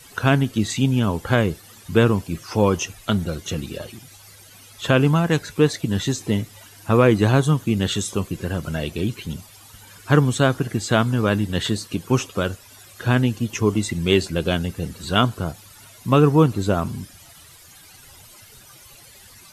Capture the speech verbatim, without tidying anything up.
کھانے کی سینیاں اٹھائے بیروں کی فوج اندر چلی آئی۔ شالیمار ایکسپریس کی نشستیں ہوائی جہازوں کی نشستوں کی طرح بنائی گئی تھیں۔ ہر مسافر کے سامنے والی نشست کی پشت پر کھانے کی چھوٹی سی میز لگانے کا انتظام تھا، مگر وہ انتظام